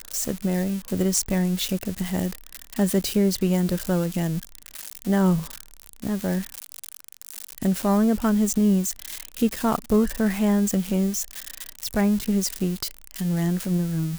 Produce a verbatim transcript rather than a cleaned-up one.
said Mary, with a despairing shake of the head, as the tears began to flow again. "No, never." And falling upon his knees, he caught both her hands in his, sprang to his feet, and ran from the room.